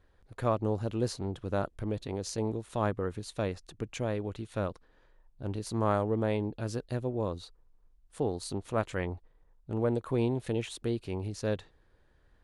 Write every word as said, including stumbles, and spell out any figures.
The cardinal had listened without permitting a single fibre of his face to betray what he felt, and his smile remained as it ever was, false and flattering, and when the queen finished speaking, he said,